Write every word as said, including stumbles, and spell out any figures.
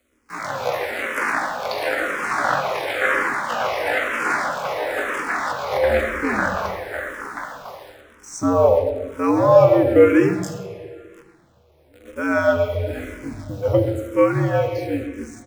So, hello everybody. Uh, it's funny actually.